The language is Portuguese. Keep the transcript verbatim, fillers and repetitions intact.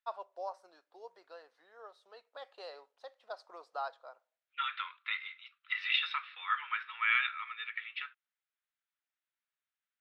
grava, posta no YouTube, ganha views, como é que é? Eu sempre tive essa curiosidade, cara. Não, então, tem, existe essa forma, mas não é a maneira que a gente